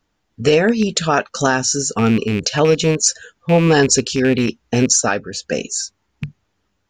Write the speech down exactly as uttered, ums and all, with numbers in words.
There he taught classes on intelligence, homeland security, and cyberspace.